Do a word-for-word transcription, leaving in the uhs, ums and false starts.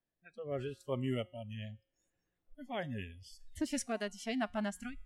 Towarzystwo miłe, Panie. Fajnie jest. Co się składa dzisiaj na Pana strój?